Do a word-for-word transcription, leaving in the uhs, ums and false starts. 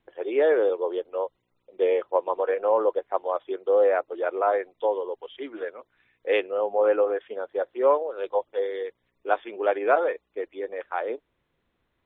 sería el gobierno de Juanma Moreno, lo que estamos haciendo es apoyarla en todo lo posible, ¿no? El nuevo modelo de financiación recoge las singularidades que tiene Jaén,